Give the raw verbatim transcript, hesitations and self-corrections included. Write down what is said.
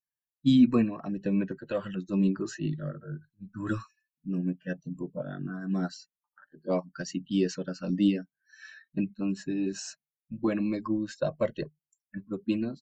Y bueno, a mí también me toca trabajar los domingos y la verdad es muy duro. No me queda tiempo para nada más. Yo trabajo casi diez horas al día. Entonces, bueno, me gusta, aparte, en propinas,